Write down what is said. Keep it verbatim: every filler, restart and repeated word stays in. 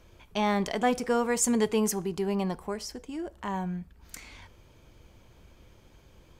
And I'd like to go over some of the things we'll be doing in the course with you. Um,